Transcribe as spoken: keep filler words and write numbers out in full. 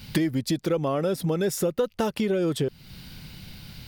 તે વિચિત્ર માણસ મને સતત તાકી રહ્યો છે.